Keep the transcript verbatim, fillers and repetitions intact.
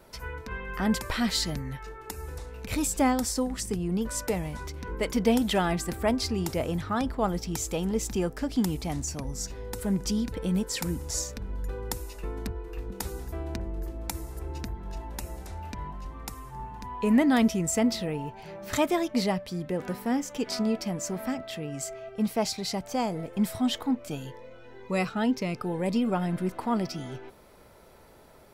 and passion. Christelle sourced the unique spirit that today drives the French leader in high-quality stainless steel cooking utensils from deep in its roots. In the nineteenth century, Frédéric Japy built the first kitchen utensil factories in Fesches-le-Châtel in Franche-Comté, where high-tech already rhymed with quality